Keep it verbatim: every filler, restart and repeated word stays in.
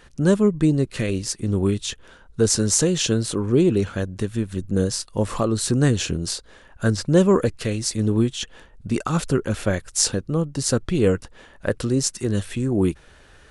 never been a case in which the sensations really had the vividness of hallucinations, and never a case in which the after effects had not disappeared at least in a few weeks.